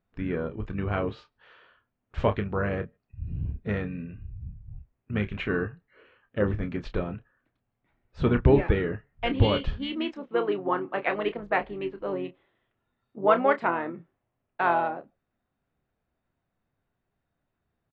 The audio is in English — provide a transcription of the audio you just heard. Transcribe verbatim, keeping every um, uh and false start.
the uh, with the new house, fucking Brad, and making sure everything gets done. So they're both yeah. there. And but... he, he meets with Lily one, like, and when he comes back, he meets with Lily one more time. Uh,